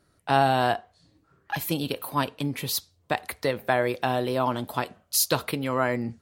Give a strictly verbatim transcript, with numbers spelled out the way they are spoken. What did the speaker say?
uh, I think you get quite introspective very early on and quite stuck in your own